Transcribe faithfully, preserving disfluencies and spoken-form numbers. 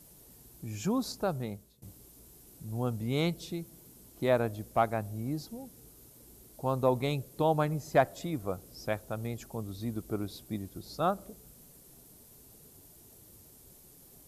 justamente no ambiente que era de paganismo, quando alguém toma a iniciativa, certamente conduzido pelo Espírito Santo,